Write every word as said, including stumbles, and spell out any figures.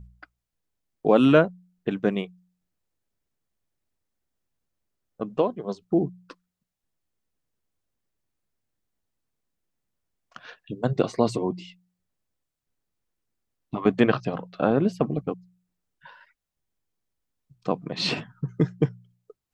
ولا البانيه؟ الضاني مظبوط. المندي اصلها سعودي. طب اديني اختيارات، أه لسه بقول لك. طب ماشي.